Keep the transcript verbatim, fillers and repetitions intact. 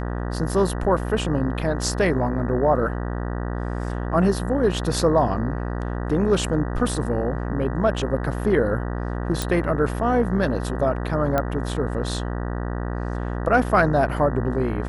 since those poor fishermen can't stay long underwater. On his voyage to Ceylon, the Englishman Percival made much of a Kaffir who stayed under five minutes without coming up to the surface. But I find that hard to believe.